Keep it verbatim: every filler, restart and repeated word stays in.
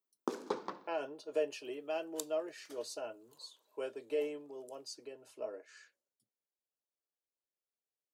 And, eventually, man will nourish your sands, where the game will once again flourish.